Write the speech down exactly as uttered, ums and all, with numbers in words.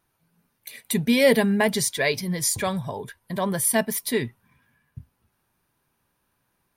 To beard a magistrate in his stronghold, and on the Sabbath too.